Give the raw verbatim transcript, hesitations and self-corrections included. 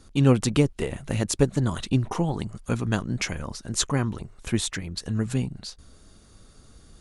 In order to get there, they had spent the night in crawling over mountain trails and scrambling through streams and ravines.